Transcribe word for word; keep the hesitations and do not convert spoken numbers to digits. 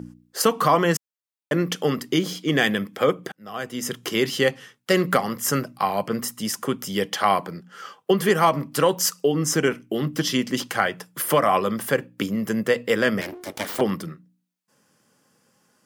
So kam es, Bernd und ich in einem Pub nahe dieser Kirche den ganzen Abend diskutiert haben. Und wir haben trotz unserer Unterschiedlichkeit vor allem verbindende Elemente gefunden.